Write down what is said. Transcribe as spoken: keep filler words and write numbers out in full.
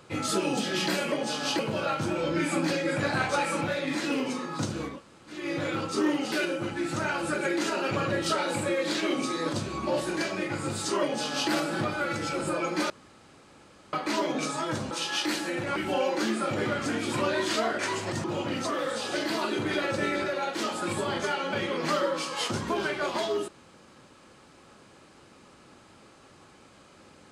So, but I grew me some niggas that act like some ladies do. Ain't no true, dealing with these rounds and they telling, but they try to say it's you. Most of them niggas are screw. And for a reason, bigger teachers for their shirt. Will be first. They probably be that nigga that I trust, so I gotta make them hurt. Who make a whole